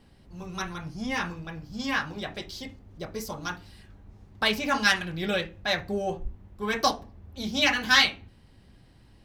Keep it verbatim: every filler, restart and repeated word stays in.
มึงมันมันเฮี้ยมึงมันเฮี้ยมึงอย่าไปคิดอย่าไปสนมันไปที่ทำงานมันตรงนี้เลยไปกับกูกูไปตบอีเฮี้ยนั้นให้